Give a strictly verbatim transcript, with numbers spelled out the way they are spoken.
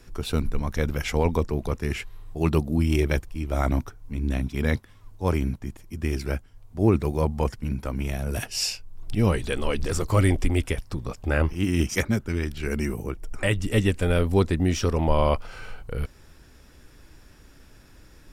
Köszöntöm a kedves hallgatókat, és boldog új évet kívánok mindenkinek, Karintit idézve, boldogabbat, mint amilyen lesz. Jaj, de nagy, de ez a Karinti miket tudott, nem? Igen, hát ő egy zseni volt. Egy, egyetlen volt egy műsorom a